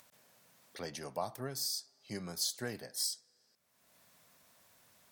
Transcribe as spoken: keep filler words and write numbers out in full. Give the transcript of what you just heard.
Plagiobothrus humostratus.